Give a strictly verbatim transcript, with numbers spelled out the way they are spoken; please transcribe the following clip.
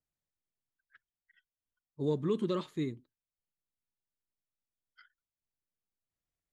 هو بلوتو ده راح فين؟